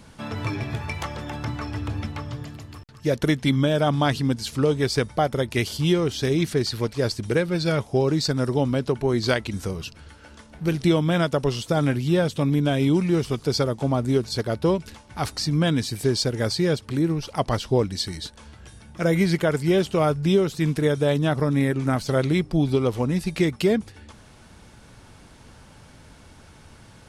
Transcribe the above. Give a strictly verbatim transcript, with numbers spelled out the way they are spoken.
Για τρίτη μέρα μάχη με τις φλόγες σε Πάτρα και Χίο, σε ύφεση φωτιά στην Πρέβεζα, χωρίς ενεργό μέτωπο η Ζάκυνθος. Βελτιωμένα τα ποσοστά ανεργίας τον μήνα Ιούλιο στο τέσσερα κόμμα δύο τοις εκατό, αυξημένες οι θέσεις εργασίας πλήρους απασχόλησης. Ραγίζει καρδιές το αντίο στην τριανταεννιάχρονη Έλληνα Αυστραλή που δολοφονήθηκε και